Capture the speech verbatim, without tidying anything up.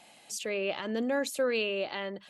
and the nursery and